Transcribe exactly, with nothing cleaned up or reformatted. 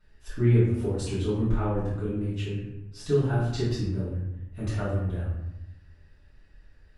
Three of the Forresters overpowered the good-natured, still half-tipsy Miller and held him down.